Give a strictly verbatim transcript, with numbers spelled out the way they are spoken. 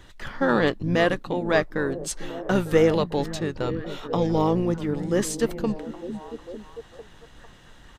current medical records available to them, along with your list of comp-